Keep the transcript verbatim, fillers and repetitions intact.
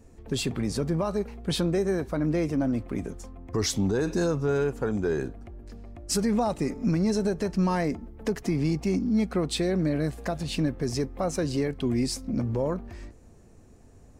të Shqipërisë. Zoti Bati, përshëndetje dhe faleminderit që na mikpritët. Përshëndetje dhe faleminderit. Zoti Bati, më njëzet e tetë maj të këtij viti, një kroqer me rreth katërqind e pesëdhjetë pasagjerë turistë në bord